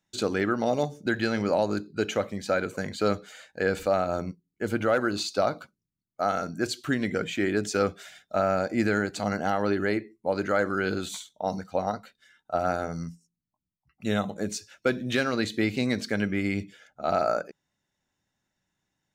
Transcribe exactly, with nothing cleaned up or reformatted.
a labor model. They're dealing with all the, the trucking side of things. So if um, if a driver is stuck, uh, it's pre-negotiated. So uh, either it's on an hourly rate while the driver is on the clock. Um, you know, it's but generally speaking, it's going to be uh,